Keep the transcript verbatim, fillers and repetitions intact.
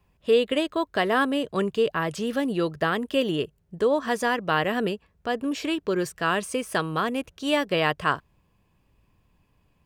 हेगड़े को कला में उनके आजीवन योगदान के लिए दो हजार बारह में पद्मश्री पुरस्कार से सम्मानित किया गया था।